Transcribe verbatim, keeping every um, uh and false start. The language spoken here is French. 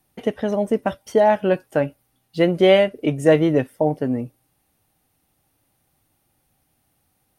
était présenté par Pierre Loctin, Geneviève et Xavier de Fontenay.